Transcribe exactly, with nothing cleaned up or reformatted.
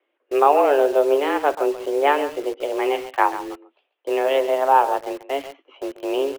ma uno lo dominava consigliandogli di rimaner calmo, di non rivelare la tempesta di sentimenti